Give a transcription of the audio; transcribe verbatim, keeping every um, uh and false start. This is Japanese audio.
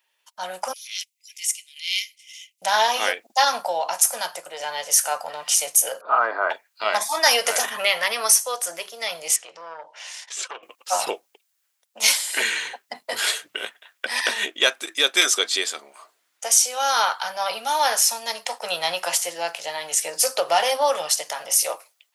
あの、このですけどね、だいだんこう暑くなってくるじゃないですか、この季節。はいはいはい。まあ、そんなん言ってたらね、何もスポーツできないんですけど、そうそう。やってやってるんですか、千恵さんは。私はあの今はそんなに特に何かしてるわけじゃないんですけど、ずっとバレーボールをしてたんですよ。